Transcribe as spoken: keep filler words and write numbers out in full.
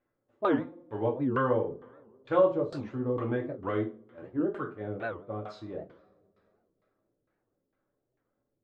Fight for what we earned. Tell Justin Trudeau to make it right at hear it for canada dot c a.